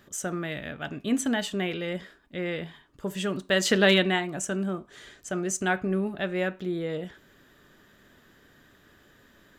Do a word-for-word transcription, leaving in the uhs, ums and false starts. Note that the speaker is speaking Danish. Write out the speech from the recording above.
som øh, var den internationale øh, professionsbachelor i ernæring og sundhed, som vist nok nu er ved at blive... Øh,